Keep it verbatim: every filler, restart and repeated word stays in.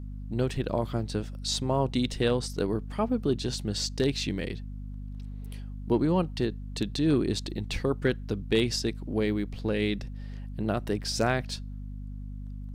notate all kinds of small details that were probably just mistakes you made. What we wanted to do is to interpret the basic way we played and not the exact